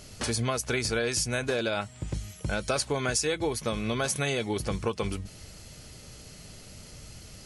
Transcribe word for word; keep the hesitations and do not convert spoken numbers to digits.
Vismaz trīs reizes nedēļā. Tas, ko mēs iegūstam, nu mēs neiegūstam, protams,